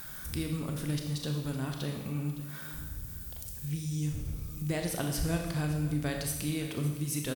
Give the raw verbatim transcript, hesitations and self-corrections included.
geben und vielleicht nicht darüber nachdenken, wie, wer das alles hören kann, wie weit das geht und wie sie das